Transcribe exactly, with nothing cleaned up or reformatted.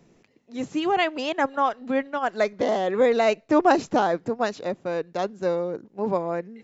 You see what I mean? I'm not. We're not like that. We're like too much time, too much effort. Dunzo, move on.